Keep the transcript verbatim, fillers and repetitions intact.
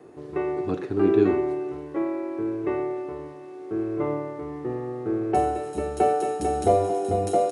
What can we do?